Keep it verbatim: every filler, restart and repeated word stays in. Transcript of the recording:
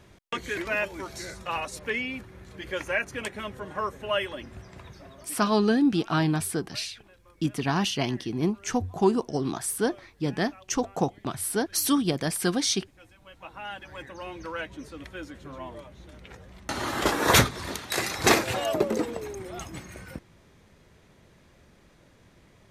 Look at that for uh, speed because that's going to come from her flailing. Sağlığın bir aynasıdır. İdrar renginin çok koyu olması ya da çok kokması, su ya da sıvı şık.